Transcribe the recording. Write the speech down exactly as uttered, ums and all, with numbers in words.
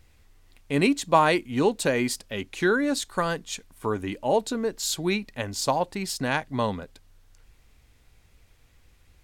In each bite, you'll taste a curious crunch for the ultimate sweet and salty snack moment.